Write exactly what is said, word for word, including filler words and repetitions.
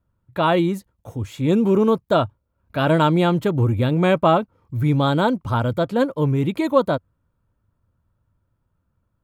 काळीज खोशयेन भरून ओत्ता कारण आमी आमच्या भुरग्यांक मेळपाक विमानान भारतांतल्यान अमेरिकेक वतात.